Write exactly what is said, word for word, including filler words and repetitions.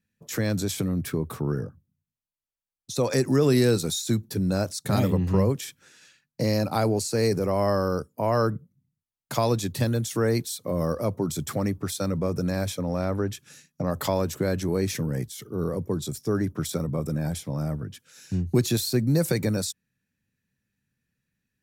transition them to a career. So it really is a soup to nuts kind right. of approach. And I will say that our our college attendance rates are upwards of twenty percent above the national average, and our college graduation rates are upwards of thirty percent above the national average, mm. which is significant.